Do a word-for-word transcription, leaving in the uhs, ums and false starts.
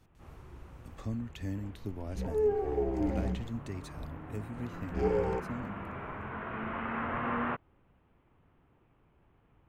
Upon returning to the wise man, he related in detail everything he had done.